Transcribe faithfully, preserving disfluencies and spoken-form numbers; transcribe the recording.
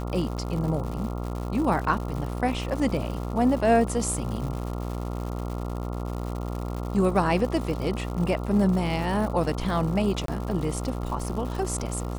eight in the morning, you are up in the fresh of the day when the birds are singing. You arrive at the village and get from the mayor or the town major a list of possible hostesses.